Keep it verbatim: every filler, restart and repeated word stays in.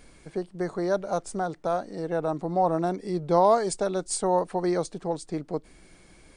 Jag fick besked att smälta redan på morgonen idag. Istället så får vi oss till tåls till på